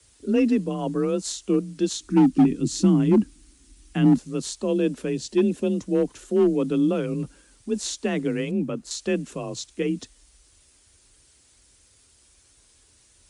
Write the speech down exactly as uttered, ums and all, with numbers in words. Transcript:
Lady Barbara stood discreetly aside, and the stolid-faced infant walked forward alone, with staggering but steadfast gait.